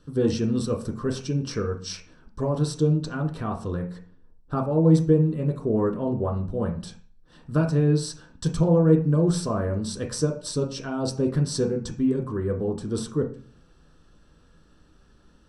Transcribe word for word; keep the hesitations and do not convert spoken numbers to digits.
visions of the Christian Church, Protestant and Catholic, have always been in accord on one point. That is, to tolerate no science except such as they considered to be agreeable to the Scripture.